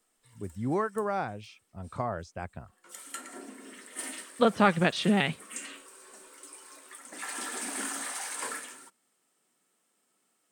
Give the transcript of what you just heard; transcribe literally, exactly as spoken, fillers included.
with your garage on cars dot com. Let's talk about Shanae.